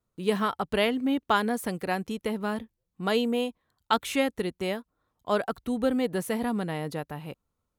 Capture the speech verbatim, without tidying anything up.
یہاں اپریل میں پانا سنکرانتی تہوار، مئی میں اکشیا ترتییا اور اکتوبر میں دسہرہ منایا جاتا ہے۔